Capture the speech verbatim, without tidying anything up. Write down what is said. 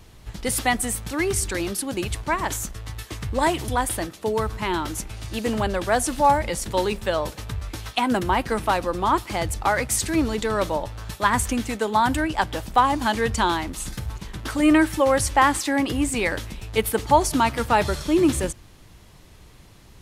Dispenses three streams with each press. Light less than four pounds, even when the reservoir is fully filled. And the microfiber mop heads are extremely durable, lasting through the laundry up to five hundred times. Cleaner floors faster and easier. It's the Pulse Microfiber Cleaning System.